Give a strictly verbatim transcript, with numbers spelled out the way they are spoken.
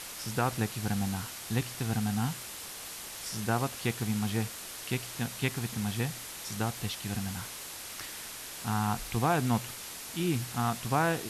създават леки времена. Леките времена създават кекави мъже. Кеките, кекавите мъже създават тежки времена. А, това е едното. И а, това е